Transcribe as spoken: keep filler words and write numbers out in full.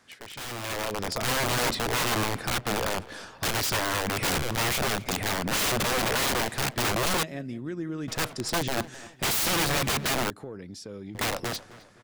For sharing all of this. I am going to order my copy of, obviously I already have a version of the Howard Nation, but I'm going to order a copy of Lorna and the Really, Really Tough Decision as soon as I get done recording. So you've got at least